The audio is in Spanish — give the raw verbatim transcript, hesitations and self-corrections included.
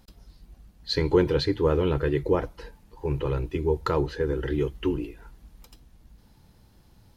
Se encuentra situado en la calle Quart, junto al antiguo cauce del río Turia.